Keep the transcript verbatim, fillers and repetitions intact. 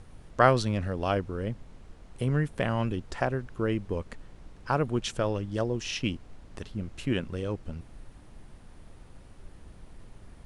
Browsing in her library, Amory found a tattered gray book, out of which fell a yellow sheet that he impudently opened.